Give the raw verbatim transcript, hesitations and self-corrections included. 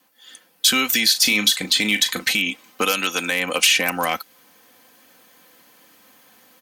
Two of these teams continue to compete, but under the name of Shamrock.